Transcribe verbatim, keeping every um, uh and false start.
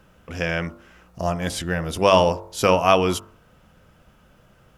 him on Instagram as well. So I was